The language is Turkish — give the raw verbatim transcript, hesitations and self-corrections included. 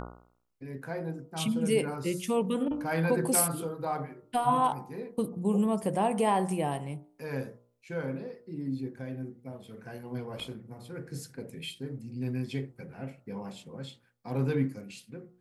E, kaynadıktan sonra Şimdi e, biraz çorbanın kaynadıktan kokusu sonra daha bir ta bitmedi. burnuma kadar geldi yani. Evet. Şöyle iyice kaynadıktan sonra, kaynamaya başladıktan sonra kısık ateşte dinlenecek kadar yavaş yavaş arada bir karıştırıp